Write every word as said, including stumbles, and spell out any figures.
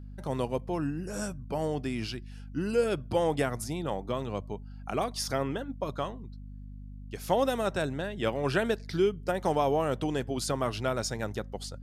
qu'on n'aura pas le bon D G, le bon gardien, là, on ne gagnera pas. Alors qu'ils ne se rendent même pas compte que fondamentalement, ils n'auront jamais de club tant qu'on va avoir un taux d'imposition marginale à cinquante-quatre pour cent.